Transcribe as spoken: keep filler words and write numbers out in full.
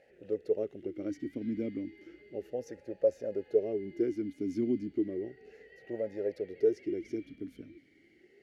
Le doctorat qu'on préparait, ce qui est formidable en, en France, c'est que tu peux passer un doctorat ou une thèse, même si tu as zéro diplôme avant, tu trouves un directeur de thèse qui l'accepte, tu peux le faire.